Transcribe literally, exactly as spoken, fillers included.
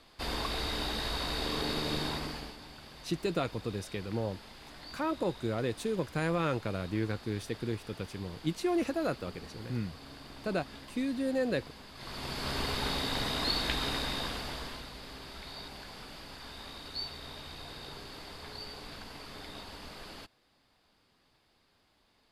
知ってたことですけれども、韓国あるいは中国台湾から留学してくる人たちも一様に下手だったわけですよね、うん、ただきゅうじゅうねんだい